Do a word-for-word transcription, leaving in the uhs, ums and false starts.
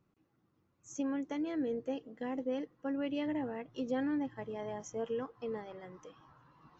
Simultáneamente, Gardel volvería a grabar y ya no dejaría de hacerlo en adelante.